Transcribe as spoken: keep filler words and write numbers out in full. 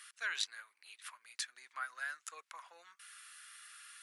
There is no need for me to leave my Lanthorpe home.